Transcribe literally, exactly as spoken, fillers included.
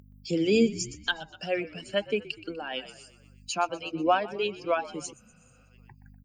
He lived a peripatetic life, traveling widely throughout his